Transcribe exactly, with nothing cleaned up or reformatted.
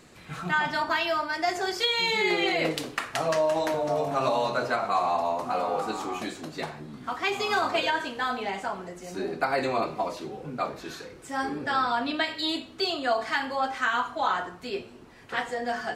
大家欢迎我们的储蓄。Hello，Hello， 大家好 ，Hello， 我是储蓄楚嘉义。好开心哦，可以邀请到你来上我们的节目。是，大家一定会很好奇我到底是谁。真的，你们一定有看过他画的电影，他真的很